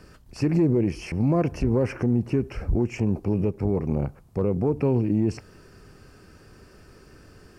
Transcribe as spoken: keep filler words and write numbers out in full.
Сергей Борисович, в марте ваш комитет очень плодотворно поработал. И если